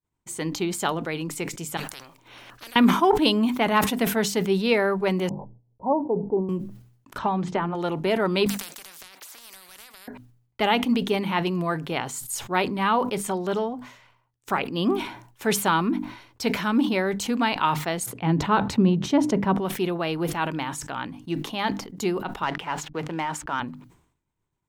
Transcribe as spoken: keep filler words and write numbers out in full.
listen to celebrating sixty-something. I'm hoping that after the first of the year, when this COVID thing calms down a little bit, or maybe they get a vaccine or whatever, that I can begin having more guests. Right now, it's a little frightening for some to come here to my office and talk to me just a couple of feet away without a mask on. You can't do a podcast with a mask on.